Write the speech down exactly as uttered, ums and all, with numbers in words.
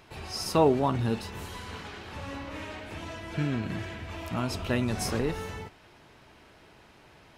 So, one hit. Hmm. Now he's playing it safe.